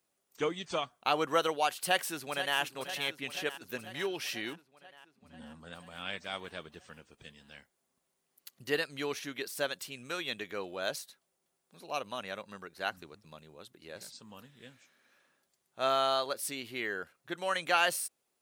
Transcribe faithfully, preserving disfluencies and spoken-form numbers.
Go Utah. I would rather watch Texas win Texas, a national Texas, championship Texas, than Muleshoe. No, I, I would have a different opinion there. Didn't Muleshoe get seventeen million dollars to go west? It was a lot of money. I don't remember exactly what the money was, but yes. Yeah, some money, yeah. Uh, let's see here. Good morning, guys.